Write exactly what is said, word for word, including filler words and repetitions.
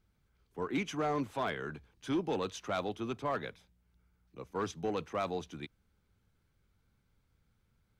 For each round fired, two bullets travel to the target. The first bullet travels to the